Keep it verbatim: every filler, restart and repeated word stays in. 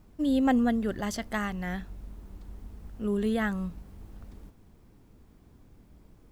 นี้มันวันหยุดราชการนะรู้หรือยัง